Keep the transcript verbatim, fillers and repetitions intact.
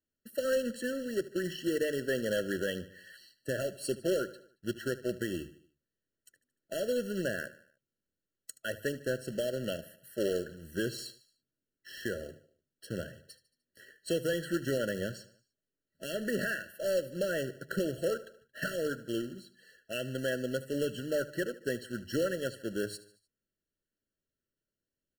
Fine, too. We appreciate anything and everything to help support the Triple B. Other than that, I think that's about enough for this show tonight. So thanks for joining us. On behalf of my cohort, Howard Blues, I'm the man, the myth, the legend, Mark Kidder. Thanks for joining us for this